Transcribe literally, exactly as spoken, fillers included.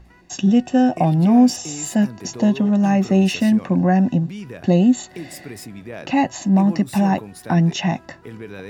little or no sterilization program in place, cats multiply unchecked.